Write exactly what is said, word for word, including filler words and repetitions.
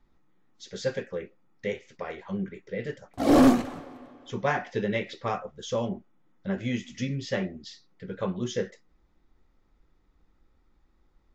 specifically death by hungry predator. So back to the next part of the song, and I've used dream signs to become lucid.